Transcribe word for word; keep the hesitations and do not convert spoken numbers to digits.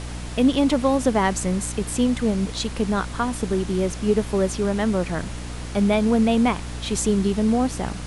In the intervals of absence, it seemed to him that she could not possibly be as beautiful as he remembered her, and then when they met, she seemed even more so.